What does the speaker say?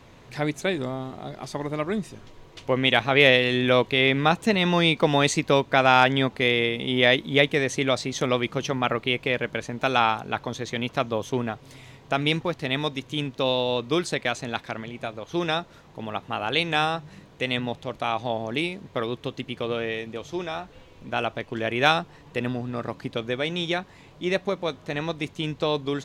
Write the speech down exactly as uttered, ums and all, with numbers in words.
¿Qué habéis traído a, a Sabores de la Provincia? Pues mira, Javier, lo que más tenemos y como éxito cada año, que y hay, y hay que decirlo así, son los bizcochos marroquíes que representan la, las concesionistas de Osuna. También pues tenemos distintos dulces que hacen las carmelitas de Osuna, como las magdalenas, tenemos tortas de ajonjolí, producto típico de, de Osuna, da la peculiaridad, tenemos unos rosquitos de vainilla y después pues tenemos distintos dulces